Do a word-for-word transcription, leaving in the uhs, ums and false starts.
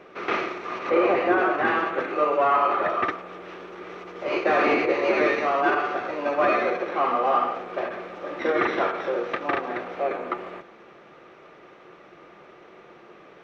They had not announced it a little while ago. They got it in the original announcement in the wake of the come along. But when George talked to us, one night,